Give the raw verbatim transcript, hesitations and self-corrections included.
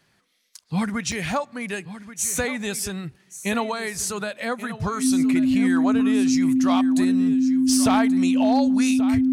Lord, would you help me to Lord, say this in, in a way so that every person could hear what it is you've dropped inside me all week